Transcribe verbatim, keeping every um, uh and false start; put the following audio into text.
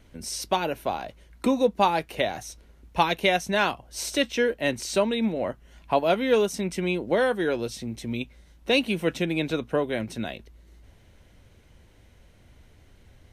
and Spotify, Google Podcasts, Podcast Now, Stitcher, and so many more. However you're listening to me, wherever you're listening to me, thank you for tuning into the program tonight.